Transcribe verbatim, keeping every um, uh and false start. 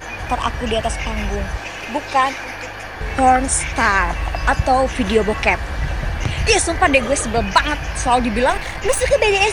Ntar aku di atas panggung, bukan porn star atau video bokep. Ih sumpah deh, gue sebel banget selalu dibilang lu suka B D S